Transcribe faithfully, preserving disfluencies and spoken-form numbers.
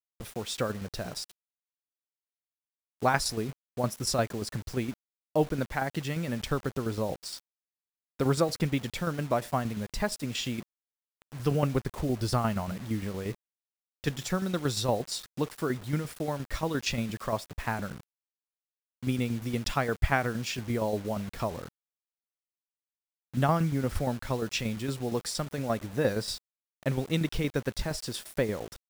before starting the test. Lastly, once the cycle is complete, open the packaging and interpret the results. The results can be determined by finding the testing sheet, the one with the cool design on it, usually. To determine the results, look for a uniform color change across the pattern, meaning the entire pattern should be all one color. Non-uniform color changes will look something like this, and will indicate that the test has failed.